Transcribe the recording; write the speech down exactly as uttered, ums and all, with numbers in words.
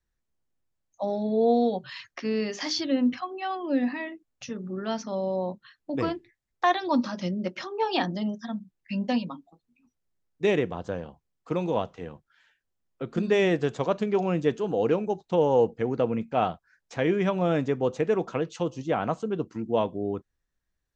어 그 사실은 평영을 할 줄 몰라서 네. 혹은 다른 건 다 되는데 평영이 안 되는 사람도 굉장히 많거든요. 네네. 맞아요. 그런 것 같아요. 어 음. 근데 저 저 같은 경우는 이제 좀 어려운 것부터 배우다 보니까 자유형은 이제 뭐 제대로 가르쳐 주지 않았음에도 불구하고